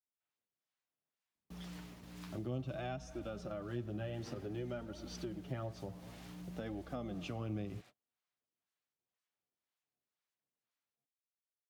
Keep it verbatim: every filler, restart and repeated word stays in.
I'm going to ask that as I read the names of the new members of Student Council, that they will come and join me